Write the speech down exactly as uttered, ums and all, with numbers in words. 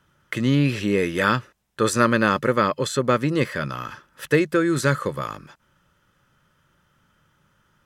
Kníh je ja, to znamená prvá osoba vynechaná. V tejto ju zachovám.